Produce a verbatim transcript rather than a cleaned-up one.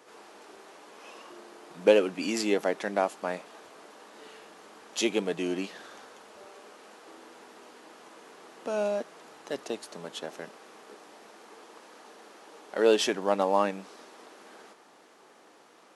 Bet it would be easier if I turned off my Jigamadoody. But that takes too much effort. I really should run a line.